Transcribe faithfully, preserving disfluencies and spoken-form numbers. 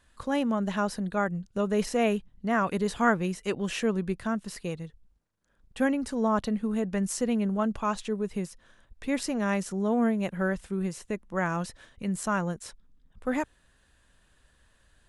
claim on the house and garden, though they say, now it is Harvey's, it will surely be confiscated. Turning to Lawton, who had been sitting in one posture with his piercing eyes lowering at her through his thick brows, in silence, perhaps